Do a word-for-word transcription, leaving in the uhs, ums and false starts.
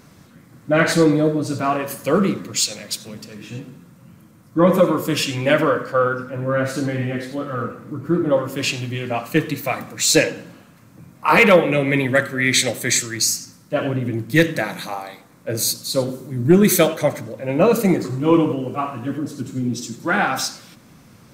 Maximum yield was about at thirty percent exploitation. Growth overfishing never occurred, and we're estimating exploit or recruitment overfishing to be about fifty-five percent. I don't know many recreational fisheries that would even get that high. As, so we really felt comfortable. And another thing that's notable about the difference between these two graphs